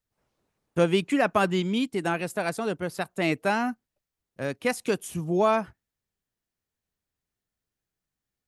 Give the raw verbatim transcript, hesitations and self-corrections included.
Tu as vécu la pandémie, tu es dans la restauration depuis un certain temps. Euh, qu'est-ce que tu vois